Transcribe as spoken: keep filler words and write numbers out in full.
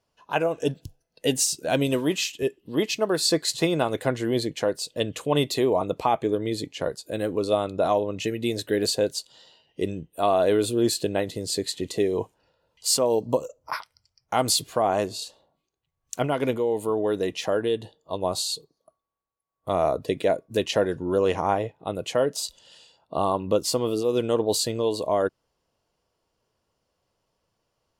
I don't. It, it's. I mean, it reached it reached number sixteen on the country music charts and twenty-two on the popular music charts, and it was on the album Jimmy Dean's Greatest Hits. In uh, it was released in nineteen sixty-two. So, but I'm surprised. I'm not gonna go over where they charted unless uh they got they charted really high on the charts. Um, but some of his other notable singles are